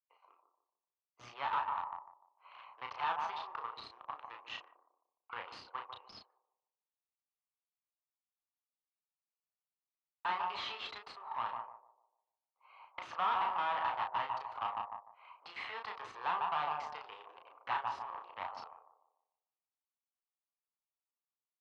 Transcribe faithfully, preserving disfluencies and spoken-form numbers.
Siehe an. Mit herzlichen Grüßen und Wünschen, Grace Winters. Eine Geschichte zum Heulen. Es war einmal eine alte Frau, die führte das langweiligste Leben im ganzen Universum.